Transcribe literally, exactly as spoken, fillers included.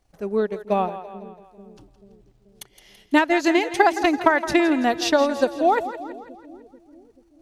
the Word of God. Now there's an interesting cartoon that shows a fourth